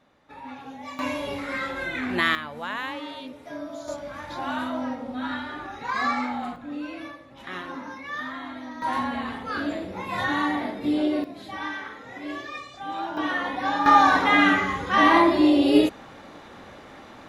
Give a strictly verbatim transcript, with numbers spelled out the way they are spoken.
Nawaitu shauma rabbi an-nadi syahri Ramadana.